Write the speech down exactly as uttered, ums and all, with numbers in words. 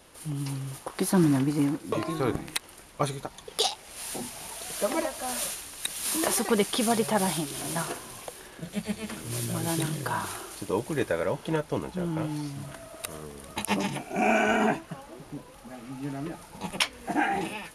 음, 쿠키 싸면 안 비세요. 맛있겠다.頑張れ。あそこで気張り足らへんねんな。まだなんか。ちょっと遅れたから大きなっとんのちゃうか。